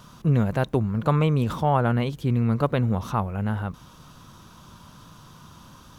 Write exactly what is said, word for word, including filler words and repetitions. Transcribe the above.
เหนือตาตุ่มมันก็ไม่มีข้อแล้วนะอีกทีนึงมันก็เป็นหัวเข่าแล้วนะครับ